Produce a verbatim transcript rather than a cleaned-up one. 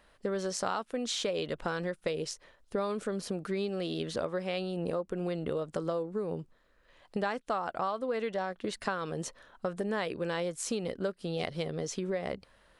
There was a softened shade upon her face, thrown from some green leaves overhanging the open window of the low room, and I thought all the way to Doctors' Commons of the night when I had seen it looking at him as he read.